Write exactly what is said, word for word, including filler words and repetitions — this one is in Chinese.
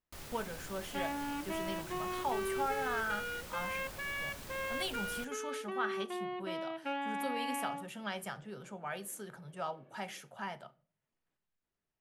或者说是就是那种什么套圈啊啊什么的，那种其实说实话还挺贵的，就是作为一个小学生来讲，就有的时候玩一次可能就要五块十块的。